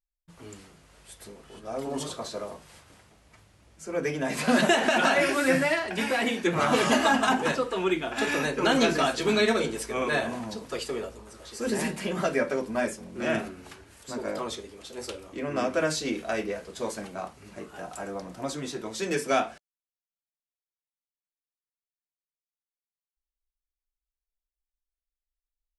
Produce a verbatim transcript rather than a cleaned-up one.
ちょっとライブもしかしたらそれはできないライブでねギター弾いてもちょっと無理かな。ちょっとね何人か自分がいればいいんですけどね、ちょっと一人だと難しい。それで絶対今までやったことないですもんね。なんか楽しくできましたね。それはいろんな新しいアイデアと挑戦が入ったアルバムを楽しみにしててほしいんですが、